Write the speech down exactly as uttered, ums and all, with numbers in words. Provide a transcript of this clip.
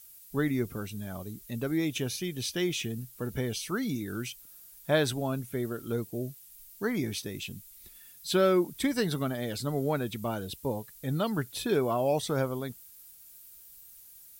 radio personality, and W H S C, the station, for the past three years, has one favorite local radio station. So two things I'm going to ask. Number one, that you buy this book. And number two, I'll also have a link.